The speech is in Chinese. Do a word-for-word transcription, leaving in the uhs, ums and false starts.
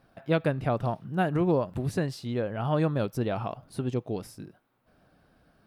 要跟跳痛。那如果不胜息了，然后又没有治疗好，是不是就过世了？